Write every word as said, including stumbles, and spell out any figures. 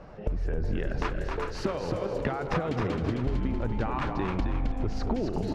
He says yes. So, God tells me we will be adopting the schools